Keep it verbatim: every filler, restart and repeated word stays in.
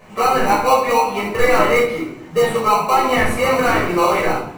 Tras Acopio y entrega de leche de su campaña de siembra de primavera.